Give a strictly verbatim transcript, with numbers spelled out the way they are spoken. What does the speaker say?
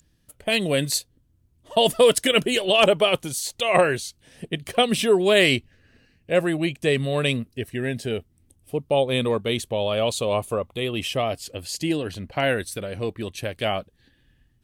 Penguins, although it's going to be a lot about the Stars. It comes your way every weekday morning if you're into football and or baseball. I also offer up daily shots of Steelers and Pirates that I hope you'll check out.